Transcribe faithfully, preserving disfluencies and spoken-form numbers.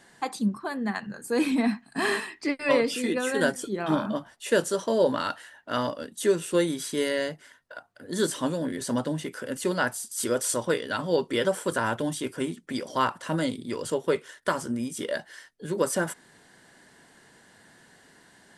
还挺困难的，所以这个哦，也是一个问去去了之题了。嗯嗯，去了之后嘛，呃，就说一些呃日常用语，什么东西可就那几几个词汇，然后别的复杂的东西可以比划，他们有时候会大致理解。如果再